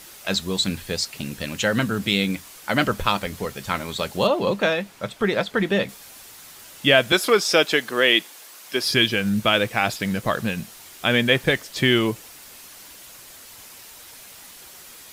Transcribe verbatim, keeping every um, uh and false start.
as Wilson Fisk Kingpin, which I remember being, I remember popping for at the time. It was like, whoa, okay, that's pretty, that's pretty big. Yeah, this was such a great decision by the casting department. I mean, they picked two